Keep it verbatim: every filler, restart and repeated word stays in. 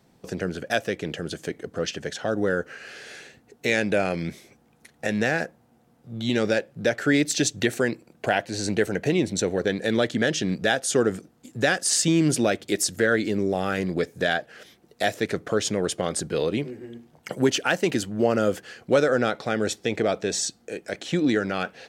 both in terms of ethic, in terms of fi- approach to fixed hardware. And, um, and that, you know, that, that creates just different practices and different opinions and so forth. And, and like you mentioned, that sort of, that seems like it's very in line with that ethic of personal responsibility, mm-hmm. which I think is one of, whether or not climbers think about this acutely or not,